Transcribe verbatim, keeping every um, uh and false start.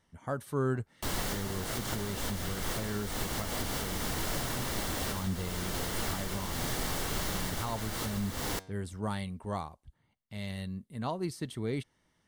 in Hartford. There were situations where players requested trades, John Day, Tyron, Halverson, there's Ryan Gropp. And in all these situations,